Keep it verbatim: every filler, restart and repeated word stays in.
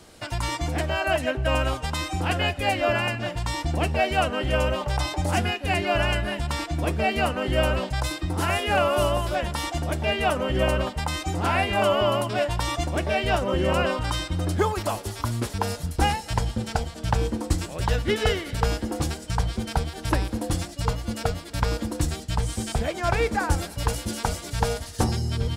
El toro y el toro, ay me que llorar, porque yo no lloro, ay me que llorar, porque yo no lloro, ay hombre, porque yo no lloro, ay hombre, porque yo no lloro. Here we go. Hey. Oye, Vivi. Sí. Señorita.